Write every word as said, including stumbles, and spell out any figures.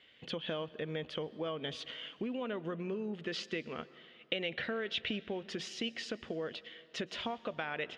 mental health and mental wellness. We want to remove the stigma and encourage people to seek support, to talk about it,